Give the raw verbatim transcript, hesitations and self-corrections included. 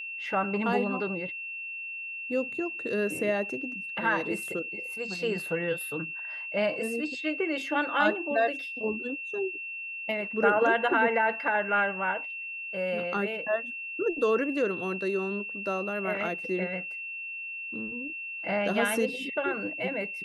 Şu an benim Hayır, bulunduğum yer. yok yok, e, Ee, seyahate gideceğin Ha, yeri İs- soruyorum. İsviçre'yi Hani, soruyorsun. Ee, evet, İsviçre'de de şu an aynı Alpler buradaki, olduğu için evet, burada dağlarda hala karlar var. Ee, ve Alpler, ama doğru biliyorum, orada yoğunluklu dağlar var evet, Alplerin. evet. Hı hı. Ee, Daha Yani serin. şu an evet